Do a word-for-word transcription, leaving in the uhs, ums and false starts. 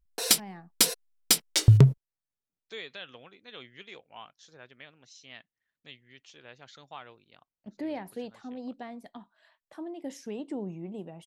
对呀。对，但是龙利那种鱼柳嘛，吃起来就没有那么鲜，那鱼吃起来像生化肉一样。对呀、啊，所以他们一般像哦，他们那个水煮鱼里边